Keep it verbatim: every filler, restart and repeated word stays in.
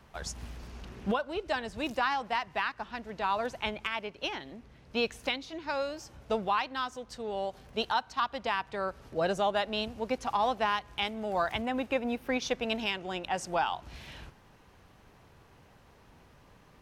dollars. What we've done is we've dialed that back one hundred dollars and added in the extension hose, the wide nozzle tool, the up-top adapter. What does all that mean? We'll get to all of that and more. And then we've given you free shipping and handling as well.